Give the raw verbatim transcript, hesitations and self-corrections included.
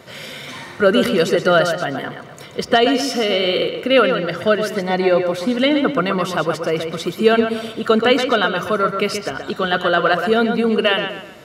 prodigios de toda España. Estáis, eh, creo, en el mejor escenario posible, lo ponemos a vuestra disposición y contáis con la mejor orquesta y con la colaboración de un gran